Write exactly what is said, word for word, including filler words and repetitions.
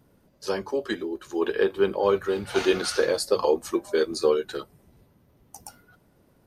Sein Co-Pilot wurde Edwin Aldrin, für den es der erste Raumflug werden sollte.